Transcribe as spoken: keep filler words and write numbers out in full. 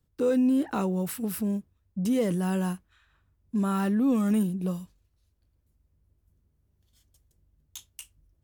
tó ní àwọ̀ funfun díẹ̀ lára màlúù rìn lọ.